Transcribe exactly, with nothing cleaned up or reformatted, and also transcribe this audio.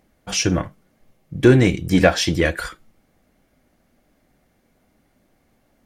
Parchemin. Donnez, dit l'archidiacre.